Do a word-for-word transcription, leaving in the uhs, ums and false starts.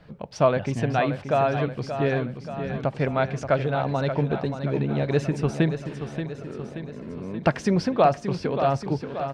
A psal, jaký jsem naivka, že prostě ta firma jak je zkažená, má nekompetentní vedení a kde si co si, tak si musím klást prostě otázku.